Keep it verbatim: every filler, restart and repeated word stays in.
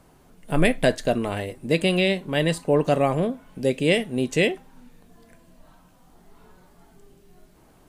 हमें टच करना है। देखेंगे मैंने स्क्रॉल कर रहा हूँ, देखिए नीचे